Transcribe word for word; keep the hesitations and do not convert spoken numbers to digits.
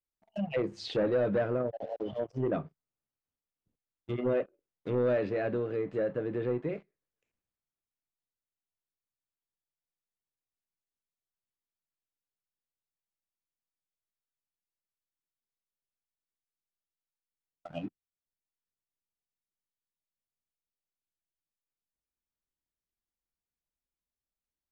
Je suis allé à Berlin en en janvier, là. Ouais, ouais, j'ai adoré. T'y- T'avais déjà été?